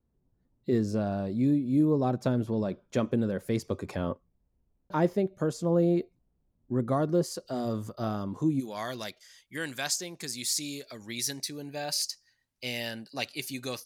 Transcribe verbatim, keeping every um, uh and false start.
is uh, you you a lot of times will like jump into their Facebook account. I think personally, regardless of um, who you are, like you're investing because you see a reason to invest. And like if you go